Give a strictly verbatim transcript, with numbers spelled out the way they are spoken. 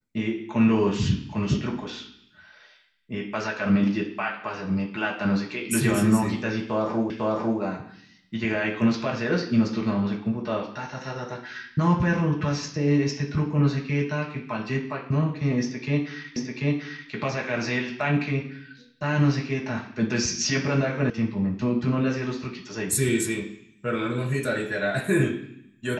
eh, con los, con los trucos, para sacarme el jetpack, para hacerme plata, no sé qué, los Sí, llevan sí, en una sí. hojita así toda arrugada, toda arrugada. Y llega ahí con los parceros y nos turnamos el computador, ta, ta, ta, ta, ta. No, perro, tú haces este, este truco, no sé qué, ta, que para el jetpack, no, que este qué, este qué, que para sacarse el tanque, ta, no sé qué, ta. Entonces siempre andaba con el tiempo, men. Tú, tú no le hacías los truquitos ahí. Sí, sí, pero no es una hojita literal. Yo